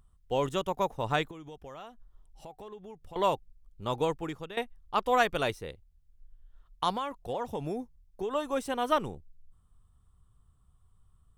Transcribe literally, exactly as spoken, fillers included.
পৰ্যটকক সহায় কৰিব পৰা সকলোবোৰ ফলক নগৰ পৰিষদে আঁতৰাই পেলাইছে। আমাৰ কৰসমূহ ক'লৈ গৈছে নাজানো।